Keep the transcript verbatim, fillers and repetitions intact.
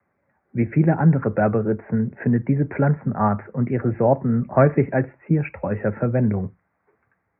Wie viele andere Berberitzen findet diese Pflanzenart und ihre Sorten häufig als Ziersträucher Verwendung.